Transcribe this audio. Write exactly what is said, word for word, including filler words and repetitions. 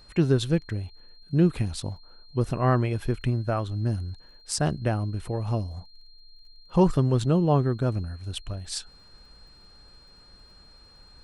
After this victory, Newcastle, with an army of fifteen thousand men, sat down before Hull. Hotham was no longer governor of this place.